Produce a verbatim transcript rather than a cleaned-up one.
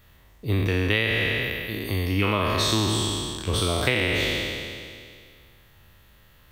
Entender en el idioma de Jesús los evangelios.